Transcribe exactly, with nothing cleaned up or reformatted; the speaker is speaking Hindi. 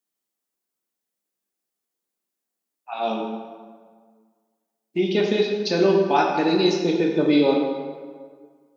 हाँ, ठीक है फिर चलो बात करेंगे इस पे फिर कभी और।